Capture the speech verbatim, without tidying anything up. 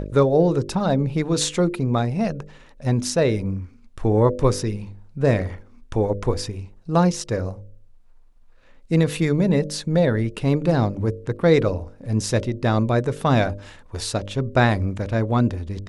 though all the time he was stroking my head and saying, "Poor pussy, there, poor pussy, lie still." In a few minutes Mary came down with the cradle and set it down by the fire with such a bang that I wondered it